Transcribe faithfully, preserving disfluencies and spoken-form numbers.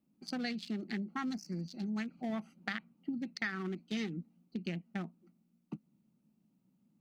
Isolation and promises and went off back to the town again to get help.